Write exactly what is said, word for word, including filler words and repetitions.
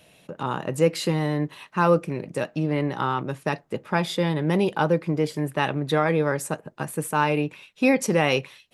uh, addiction, how it can d- even um, affect depression and many other conditions that a majority of our so- uh, society here today